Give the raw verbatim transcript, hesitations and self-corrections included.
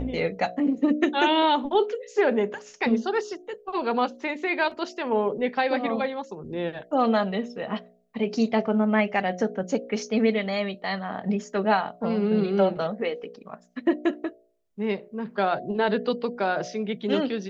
っていうか。ああ、本当ですよね。確かにそれ知ってた方が、まあ先生側としてもね、会話広がりますもんね。そうなんです。あ、あれ聞いたことないからちょっとチェックしてみるね、みたいなリストが本当にどんどん増えてきます。ね、なんか、ナルトとか、進撃の巨人